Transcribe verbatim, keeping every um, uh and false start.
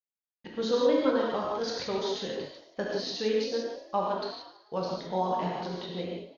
It was only when I got this close to it that the strangeness of it wasn't all evident to me.